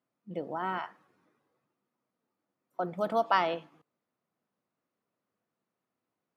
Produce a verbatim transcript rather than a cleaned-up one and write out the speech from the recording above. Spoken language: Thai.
หรือว่าคนทั่วๆไป